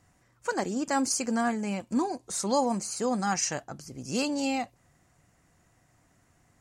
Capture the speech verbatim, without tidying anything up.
фонари там сигнальные, ну, словом, все наше обзаведение